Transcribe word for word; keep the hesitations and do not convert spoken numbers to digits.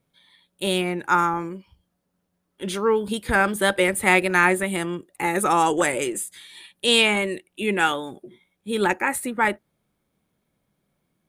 And um, Drew, he comes up antagonizing him as always. And, you know, he like, I see right